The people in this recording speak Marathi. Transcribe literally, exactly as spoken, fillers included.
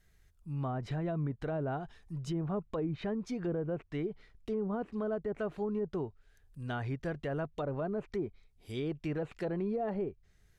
माझ्या या मित्राला जेव्हा पैशांची गरज असते तेव्हाच मला त्याचा फोन येतो, नाहीतर त्याला पर्वा नसते हे तिरस्करणीय आहे.